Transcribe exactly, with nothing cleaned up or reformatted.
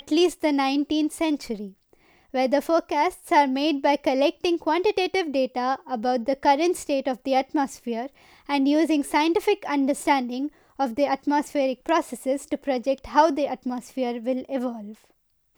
at least the nineteenth century. Weather forecasts are made by collecting quantitative data about the current state of the atmosphere and using scientific understanding of the atmospheric processes to project how the atmosphere will evolve.